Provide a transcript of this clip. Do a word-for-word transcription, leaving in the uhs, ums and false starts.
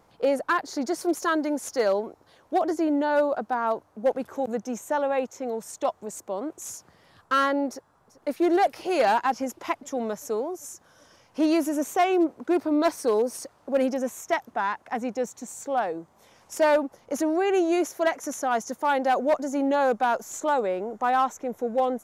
is actually just from standing still, what does he know about what we call the decelerating or stop response? And if you look here at his pectoral muscles, he uses the same group of muscles when he does a step back as he does to slow. So it's a really useful exercise to find out what does he know about slowing by asking for one